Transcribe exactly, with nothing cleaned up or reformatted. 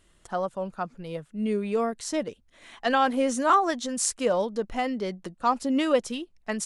Telephone Company of New York City, and on his knowledge and skill depended the continuity and